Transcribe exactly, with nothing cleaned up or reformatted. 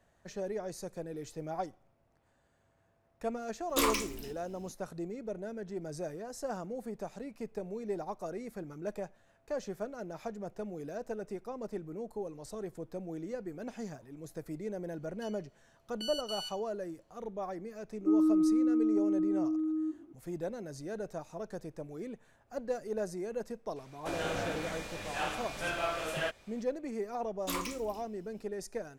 مشاريع السكن الاجتماعي. كما أشار الوزير إلى أن مستخدمي برنامج مزايا ساهموا في تحريك التمويل العقاري في المملكة، كاشفا أن حجم التمويلات التي قامت البنوك والمصارف التمويلية بمنحها للمستفيدين من البرنامج قد بلغ حوالي أربعمائة وخمسين مليون دينار، مفيدا أن زيادة حركة التمويل أدى إلى زيادة الطلب على مشاريع القطاع الخاص. من جانبه أعرب مدير عام بنك الإسكان